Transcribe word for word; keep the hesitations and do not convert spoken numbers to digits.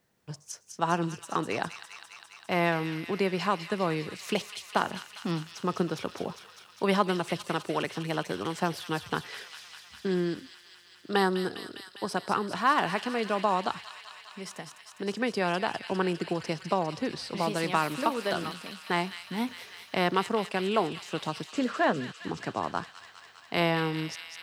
varmt, Andrea. Um, och det vi hade var ju fläktar mm. som man kunde slå på. Och vi hade de där fläktarna på liksom hela tiden. Och fönstren öppna. Mm. Men och så här, på and- här, här kan man ju dra och bada. Just det. Men det kan man ju inte göra där. Om man inte går till ett badhus och det badar i varmvatten. Nej. Nej. Eh, man får åka långt för att ta sig till sjön om man ska bada. Eh,